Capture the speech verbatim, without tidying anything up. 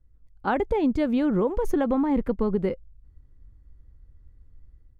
அடுத்த இன்டர்வியூ ரொம்ப சுலபமா இருக்க போகுது.